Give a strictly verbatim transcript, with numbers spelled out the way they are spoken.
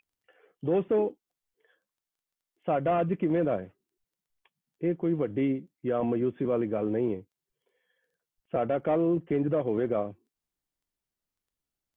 ਦੋਸਤੋ, ਸਾਡਾ ਅੱਜ ਕਿਵੇਂ ਦਾ ਹੈ? ਇਹ ਕੋਈ ਵੱਡੀ ਜਾਂ ਮਾਯੂਸੀ ਵਾਲੀ ਗੱਲ ਨਹੀਂ ਹੈ। ਸਾਡਾ ਕੱਲ ਕਿੰਝ ਦਾ ਹੋਵੇਗਾ